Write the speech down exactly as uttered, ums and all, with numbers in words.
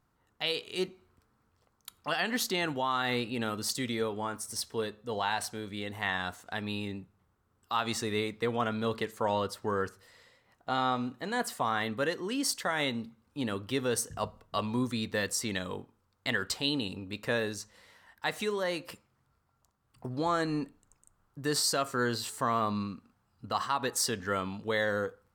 I, it, I understand why, you know, the studio wants to split the last movie in half. I mean, obviously they, they want to milk it for all it's worth. Um, and that's fine, but at least try and, you know, give us a, a movie that's, you know, entertaining, because I feel like, one, this suffers from the Hobbit syndrome, where